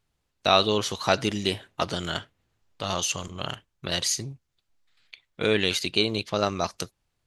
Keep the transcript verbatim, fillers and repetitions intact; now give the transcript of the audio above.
Daha doğrusu Kadirli, Adana, daha sonra Mersin. Öyle işte gelinlik falan baktık.